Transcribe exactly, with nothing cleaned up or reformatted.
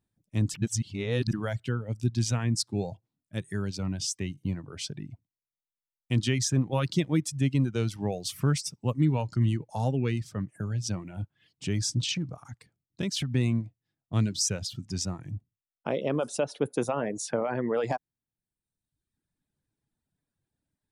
and today he is the director of the design school at Arizona State University. And Jason, well, I can't wait to dig into those roles. First, let me welcome you all the way from Arizona, Jason Schubach. Thanks for being on Obsessed with Design. I am obsessed with design, so I'm really happy.